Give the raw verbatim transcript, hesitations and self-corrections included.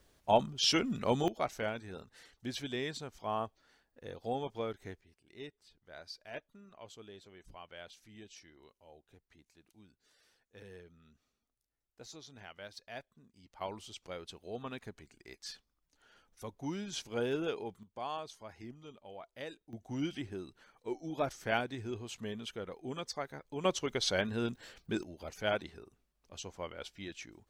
om synden, om uretfærdigheden. Hvis vi læser fra uh, Romerbrevet kapitel et, vers atten, og så læser vi fra vers fireogtyve og kapitlet ud. Uh, der står sådan her, vers atten i Paulus' brev til Romerne kapitel et. For Guds vrede åbenbares fra himlen over al ugudelighed og uretfærdighed hos mennesker, der undertrykker, undertrykker sandheden med uretfærdighed. Og så fra vers fireogtyve.